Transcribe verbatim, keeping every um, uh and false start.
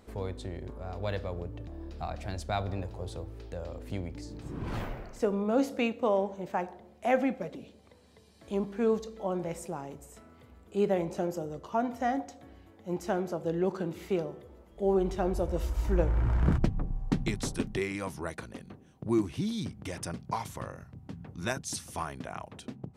for it to, uh, whatever would uh, transpire within the course of the few weeks. So most people, in fact, everybody, improved on their slides, either in terms of the content, in terms of the look and feel, or in terms of the flow. It's the day of reckoning. Will he get an offer? Let's find out.